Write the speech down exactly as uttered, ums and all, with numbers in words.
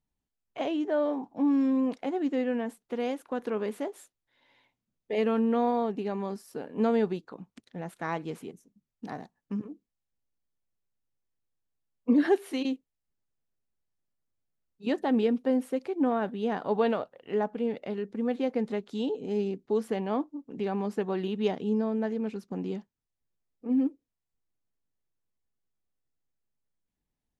He ido, mm, he debido ir unas tres, cuatro veces, pero no, digamos, eh, no me ubico en las calles y eso, nada. Ujú. Sí, yo también pensé que no había, o bueno, la pri- el primer día que entré aquí eh, puse, ¿no? Digamos, de Bolivia y no, nadie me respondía. Ujú.